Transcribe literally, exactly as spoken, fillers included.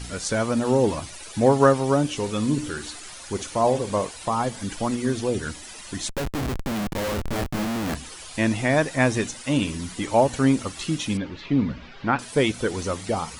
a Savonarola, more reverential than Luther's, which followed about five and twenty years later, respected the king for man, and had as its aim the altering of teaching that was human, not faith that was of God.